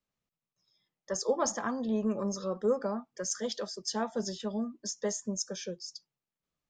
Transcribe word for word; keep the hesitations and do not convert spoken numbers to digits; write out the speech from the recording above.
Das oberste Anliegen unserer Bürger, das Recht auf Sozialversicherung, ist bestens geschützt.